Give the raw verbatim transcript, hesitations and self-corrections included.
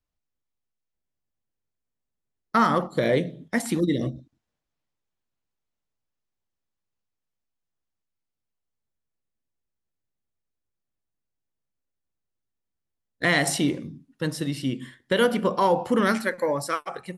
Ah, ok. Eh sì, quelli là. Eh sì, penso di sì. Però tipo, ho pure un'altra cosa, perché